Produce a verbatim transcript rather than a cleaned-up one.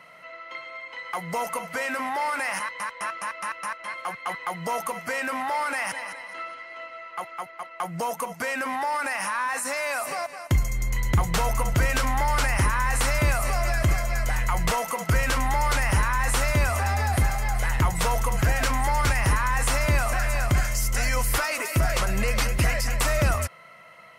I woke up in the morning. I, I, I woke up in the morning. I, I, I woke up in the morning high as hell. I woke up in the morning high as hell. I woke up in the morning high as hell. I woke up in the morning high as hell. Still faded, my nigga, can't you tell?